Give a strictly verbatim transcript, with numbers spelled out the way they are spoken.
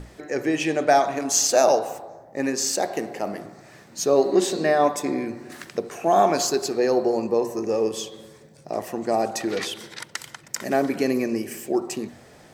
a vision about himself and his second coming. So listen now to the promise that's available in both of those uh, from God to us. And I'm beginning in the fourteenth.